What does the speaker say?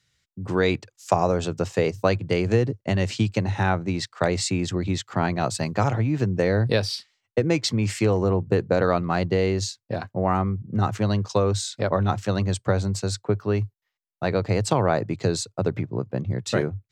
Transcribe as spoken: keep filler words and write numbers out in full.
great fathers of the faith like David. And if he can have these crises where he's crying out saying, God, are you even there? Yes. It makes me feel a little bit better on my days yeah. where I'm not feeling close yep. or not feeling his presence as quickly. Like, okay, it's all right because other people have been here too. Right.